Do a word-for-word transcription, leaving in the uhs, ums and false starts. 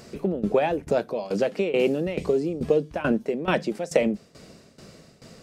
E comunque altra cosa che non è così importante ma ci fa sempre